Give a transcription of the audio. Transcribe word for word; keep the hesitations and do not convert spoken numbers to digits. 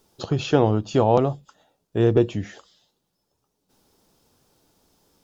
Autrichien dans le Tyrol et est battu.